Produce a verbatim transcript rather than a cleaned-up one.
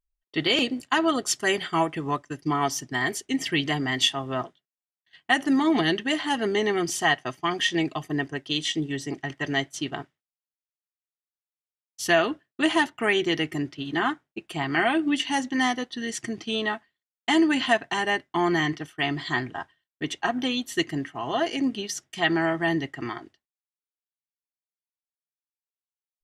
Today, I will explain how to work with mouse events in three-dimensional world. At the moment, we have a minimum set for functioning of an application using Alternativa. So, we have created a container, a camera, which has been added to this container, and we have added onEnterFrame handler, which updates the controller and gives camera render command.